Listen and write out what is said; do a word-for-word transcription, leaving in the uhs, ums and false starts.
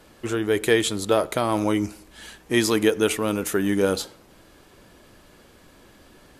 luxury vacations dot com. We can easily get this rented for you guys.